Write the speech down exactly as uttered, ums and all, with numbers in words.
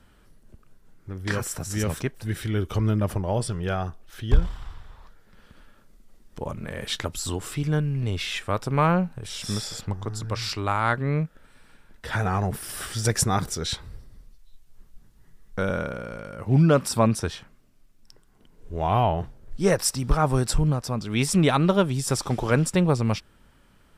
Wie, Krass, dass es noch gibt. Wie viele kommen denn davon raus im Jahr? Vier? Boah, nee, ich glaube so viele nicht. Warte mal, ich müsste es mal kurz überschlagen. Keine Ahnung, sechsundachtzig. Äh, hundertzwanzig. Wow. Jetzt, die Bravo Hits hundertzwanzig. Wie hieß denn die andere? Wie hieß das Konkurrenzding, was immer...